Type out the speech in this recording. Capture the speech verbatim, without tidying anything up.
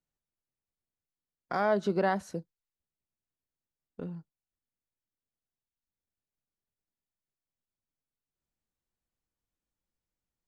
Ah, de graça. Ah,